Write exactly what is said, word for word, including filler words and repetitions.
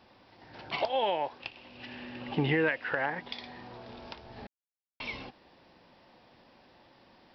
Oh! Can you hear that crack?